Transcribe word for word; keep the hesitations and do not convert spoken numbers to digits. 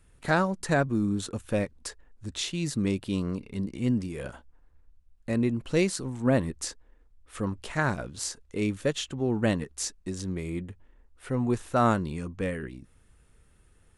Kal taboos affect the cheese-making in India, and in place of rennet from calves, a vegetable rennet is made from withania berries.